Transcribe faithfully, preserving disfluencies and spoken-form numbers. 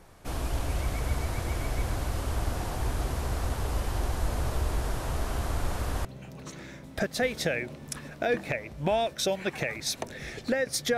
Potato. Okay, marks on the case. Let's just